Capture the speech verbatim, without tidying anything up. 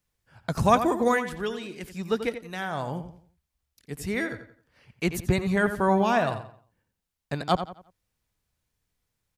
A Clockwork Orange, really, if you look at now, it's here. It's been here for a while. An up